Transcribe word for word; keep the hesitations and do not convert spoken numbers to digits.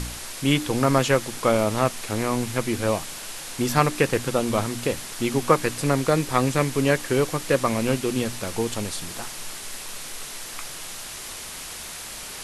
미 동남아시아 국가연합 경영협의회와 미 산업계 대표단과 함께 미국과 베트남 간 방산 분야 교역 확대 방안을 논의했다고 전했습니다.